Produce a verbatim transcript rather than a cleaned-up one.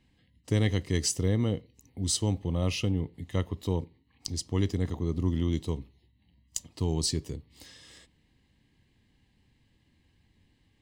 te nekakve ekstreme u svom ponašanju i kako to ispoljeti nekako da drugi ljudi to, to osjete.